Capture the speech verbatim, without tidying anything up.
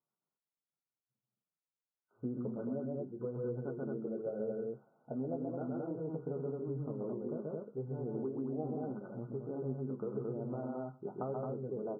Sí, compañero, pues esa frase te la agradezco. A mí la que más me gusta, creo que es mi favorita, es la de Willy Wonka. No sé si has visto, creo que se llama La fábrica de chocolate.